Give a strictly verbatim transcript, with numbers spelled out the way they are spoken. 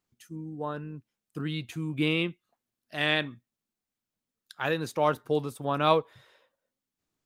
two one, three two game. And I think the Stars pulled this one out.